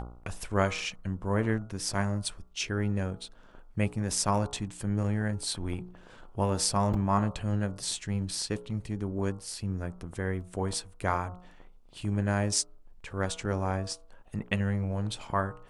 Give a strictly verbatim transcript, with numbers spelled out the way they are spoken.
A thrush embroidered the silence with cheery notes, making the solitude familiar and sweet, while the solemn monotone of the stream sifting through the woods seemed like the very voice of God, humanized, terrestrialized, and entering one's heart